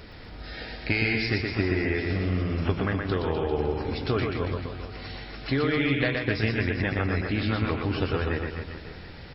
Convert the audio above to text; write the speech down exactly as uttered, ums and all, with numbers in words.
que es este, un documento histórico que hoy la expresidenta Cristina Fernández de Kirchner lo puso a través de